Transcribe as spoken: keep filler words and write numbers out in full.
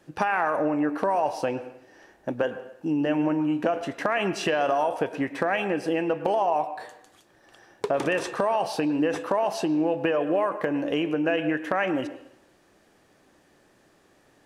power on your crossing. But then when you got your train shut off, if your train is in the block of this crossing, this crossing will be working even though your train is